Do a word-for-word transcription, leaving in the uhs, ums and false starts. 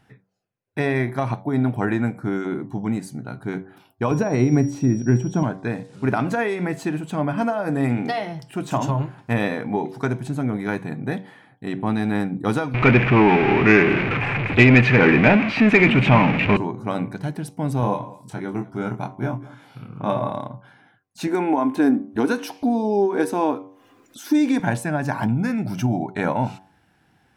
A가 갖고 있는 권리는 그 부분이 있습니다. 그 여자 A매치를 초청할 때 우리 남자 A매치를 초청하면 하나은행 네. 초청, 초청. 예, 뭐 국가대표 친선 경기가 되는데 이번에는 여자 국가대표를 A매치가 열리면 신세계 초청으로 그런 그 타이틀 스폰서 자격을 부여를 받고요. 어, 지금 뭐 아무튼 여자 축구에서 수익이 발생하지 않는 구조예요.